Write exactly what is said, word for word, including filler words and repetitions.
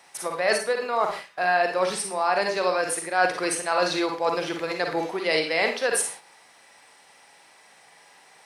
smo bezbedno, e, došli smo u Aranđelovac, grad koji se nalazi u podnožju planina Bukulja i Venčac.